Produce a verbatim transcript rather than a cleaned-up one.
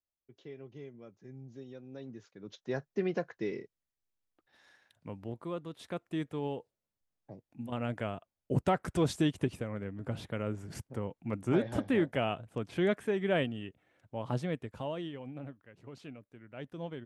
系のゲームは全然やんないんですけど、ちょっとやってみたくて。まあ、僕はどっちかっていうと、はい。まあなんか、オタクとして生きてきたので、昔からずっと、まあずはいっとといはいはい。うか、そう、中学生ぐらいに、もう初めて可愛い女の子が表紙に載ってるライトノベル